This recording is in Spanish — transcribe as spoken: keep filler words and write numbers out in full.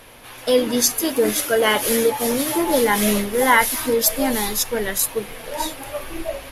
El Distrito Escolar Independiente de La Mille Lacs gestiona escuelas públicas.